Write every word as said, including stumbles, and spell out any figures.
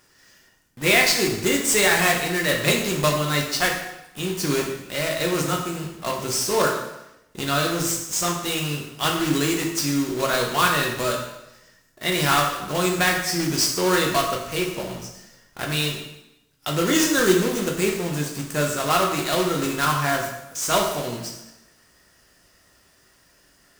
They actually did say I had internet banking, but when I checked into it, it was nothing of the sort. You know, it was something unrelated to what I wanted. But anyhow, going back to the story about the payphones, I mean, the reason they're removing the payphones is because a lot of the elderly now have cell phones.